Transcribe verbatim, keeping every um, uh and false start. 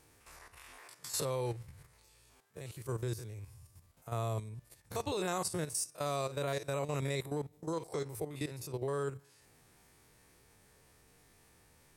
So, thank you for visiting. Um, a couple of announcements uh, that I that I want to make real, real quick before we get into the Word.